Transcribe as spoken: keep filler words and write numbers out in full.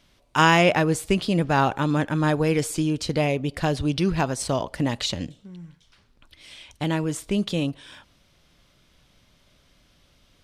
I, I was thinking about on my, on my way to see you today, because we do have a soul connection. Mm. And I was thinking,